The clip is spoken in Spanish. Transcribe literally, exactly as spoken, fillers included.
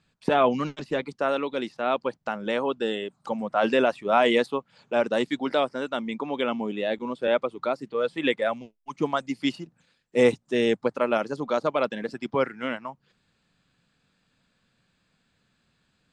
o sea, una universidad que está localizada pues tan lejos de, como tal, de la ciudad, y eso, la verdad, dificulta bastante también como que la movilidad de que uno se vaya para su casa y todo eso, y le queda mu- mucho más difícil, este, pues, trasladarse a su casa para tener ese tipo de reuniones, ¿no?